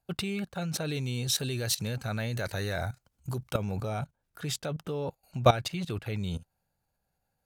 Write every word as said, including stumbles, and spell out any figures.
अक्षी थानसालिनि सोलिगासिनो थानाय दाथाया गुप्ता मुगा, खृष्टाब्द बाथि जौथाइनि।